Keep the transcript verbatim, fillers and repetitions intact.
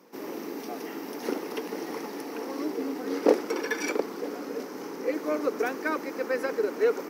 Ele coloca trancar, o que que pensa que eu devo?